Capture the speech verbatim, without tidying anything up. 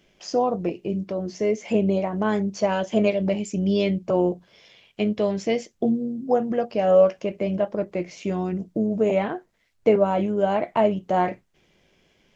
absorbe, entonces genera manchas, genera envejecimiento. Entonces, un buen bloqueador que tenga protección U V A te va a ayudar a evitar